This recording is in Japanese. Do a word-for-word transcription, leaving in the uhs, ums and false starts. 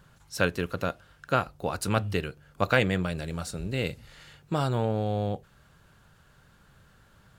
されている方がこう集まっている若いメンバーになりますんで、まああの